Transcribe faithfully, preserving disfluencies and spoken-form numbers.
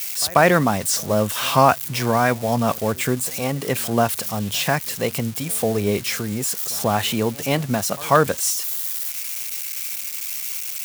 Spider mites love hot, dry walnut orchards, and if left unchecked, they can defoliate trees, slash yield, and mess up harvest.